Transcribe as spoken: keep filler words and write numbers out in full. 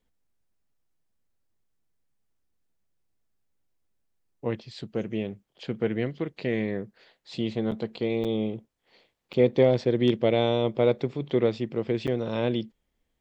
Oye, súper bien, súper bien porque sí se nota que, que te va a servir para, para tu futuro así profesional y